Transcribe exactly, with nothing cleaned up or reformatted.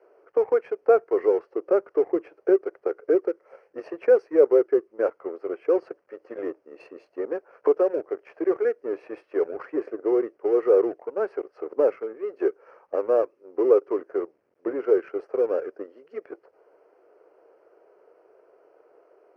Кто хочет так, пожалуйста, так, кто хочет этак, так, этак. И сейчас я бы опять мягко возвращался к пятилетней системе, потому как четырехлетняя система, уж если говорить, положа руку на сердце, в нашем виде она была только ближайшая страна, это Египет.